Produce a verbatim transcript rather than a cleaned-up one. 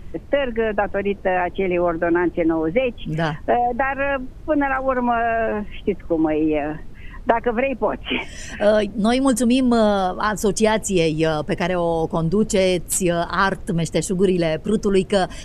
târg datorită acelei ordonanțe nouăzeci, da. Dar până la urmă știți cum e. Dacă vrei, poți. Noi mulțumim asociației pe care o conduceți, Art Meșteșugurile Prutului, că